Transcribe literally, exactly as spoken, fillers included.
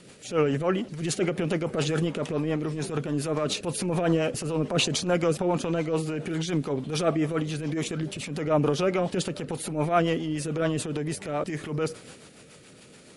przy Aleje Woli. dwudziestego piątego października planujemy również zorganizować podsumowanie sezonu pasiecznego połączonego z pielgrzymką do Żabiej Woli, gdzie znajduje się Licie Świętego Ambrożego. Też takie podsumowanie i zebranie środowiska tych lubelskich